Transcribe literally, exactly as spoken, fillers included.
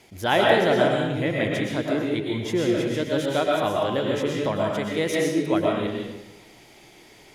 जायत्या जाणांनी हे मॅचीखातीर एकुणशे अंयशींच्या दशकाक फावतले भशेन तोंडाचे केंस लेगीत वाडयले.